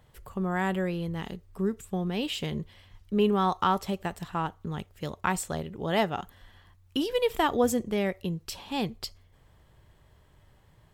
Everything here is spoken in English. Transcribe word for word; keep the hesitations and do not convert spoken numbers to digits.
camaraderie and that group formation. Meanwhile, I'll take that to heart and like feel isolated, whatever. Even if that wasn't their intent,